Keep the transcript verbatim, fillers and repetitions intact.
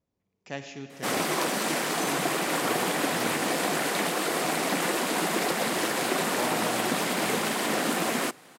Cashew